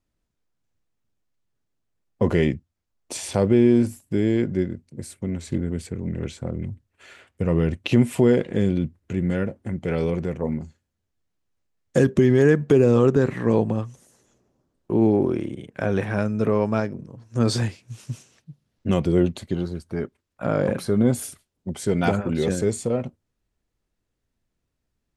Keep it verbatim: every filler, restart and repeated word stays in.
Ok, ¿sabes de, de- es, bueno, sí, debe ser universal, ¿no? Pero a ver, ¿quién fue el primer emperador de Roma? El primer emperador de Roma. Uy, Alejandro Magno. No sé. No, te doy, si quieres, este, A ver, opciones. Opción A, las Julio opciones. César.